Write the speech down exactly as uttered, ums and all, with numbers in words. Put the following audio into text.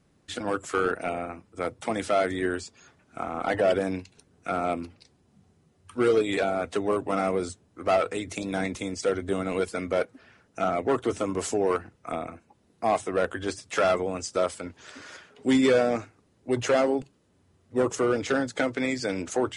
Worked for uh, about twenty-five years. Uh, I got in um, really uh, to work when I was about eighteen, nineteen, started doing it with them, but uh, worked with them before uh, off the record just to travel and stuff. And we uh, would travel, work for insurance companies and Fortune